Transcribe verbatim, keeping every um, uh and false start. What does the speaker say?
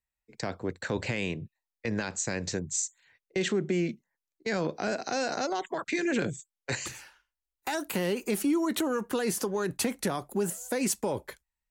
TikTok with cocaine in that sentence, it would be, you know, a, a, a lot more punitive. Okay, if you were to replace the word TikTok with Facebook.